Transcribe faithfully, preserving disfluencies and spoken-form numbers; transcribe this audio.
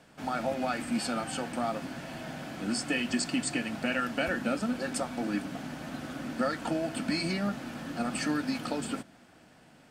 My whole life, he said, I'm so proud of him. Well, this day just keeps getting better and better, doesn't it? It's unbelievable. Very cool to be here, and I'm sure the close to